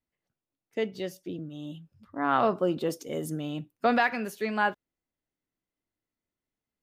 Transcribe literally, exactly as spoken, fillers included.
Could just be me. Probably just is me. Going back in the Streamlabs.